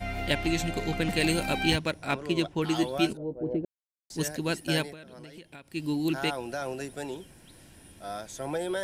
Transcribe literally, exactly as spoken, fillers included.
Application को open कर लेंगे। अब यहाँ पर आपकी जो फोर डिजिट पिन वो पूछेगा। उसके बाद यहाँ पर देखिए आपकी गूगल पे